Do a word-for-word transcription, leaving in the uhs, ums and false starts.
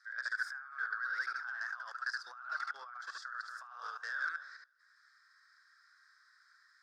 as your founder really can kind of help, because a lot of people actually start to follow them.